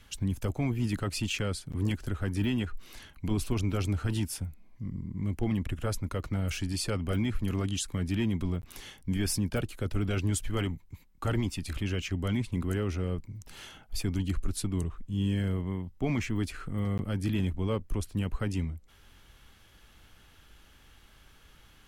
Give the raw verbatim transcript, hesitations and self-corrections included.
что не в таком виде, как сейчас. В некоторых отделениях было сложно даже находиться. Мы помним прекрасно, как на шестьдесят больных в неврологическом отделении было две санитарки, которые даже не успевали кормить этих лежачих больных, не говоря уже о всех других процедурах. И помощь в этих отделениях была просто необходима.